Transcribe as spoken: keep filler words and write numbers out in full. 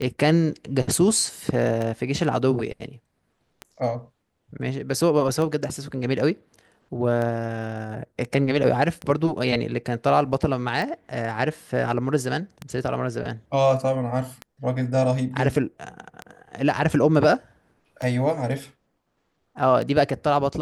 كان جاسوس في في جيش العدو يعني. اه. ماشي، بس هو بس هو بجد احساسه كان جميل قوي، وكان جميل قوي. عارف برضو يعني اللي كانت طالعه البطله معاه، آه، عارف آه، على مر الزمان، نسيت على مر الزمان. اه طبعا عارف الراجل ده رهيب عارف جدا. ال... آه، لا، عارف الام بقى. ايوه عارف. اه، دي بقى كانت طالعه بطله